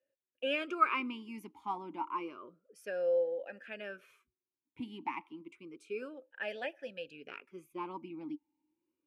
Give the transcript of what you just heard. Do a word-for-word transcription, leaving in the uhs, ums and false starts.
And or I may use Apollo dot io. So I'm kind of piggybacking between the two. I likely may do that because that'll be really